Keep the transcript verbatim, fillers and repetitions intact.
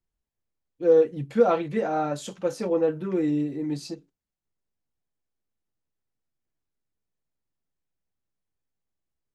euh, il peut arriver à surpasser Ronaldo et, et Messi.